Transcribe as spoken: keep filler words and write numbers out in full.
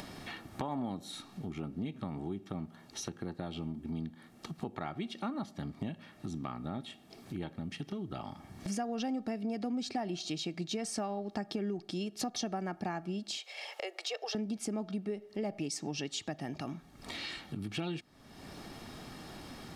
Pomóc urzędnikom, wójtom, sekretarzom gmin to poprawić, a następnie zbadać, jak nam się to udało. W założeniu pewnie domyślaliście się, gdzie są takie luki, co trzeba naprawić, gdzie urzędnicy mogliby lepiej służyć petentom. Wybrzaliśmy